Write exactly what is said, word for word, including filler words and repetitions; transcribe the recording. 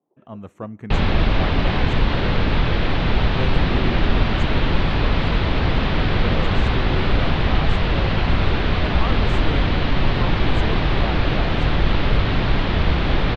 On the From Consumer podcast,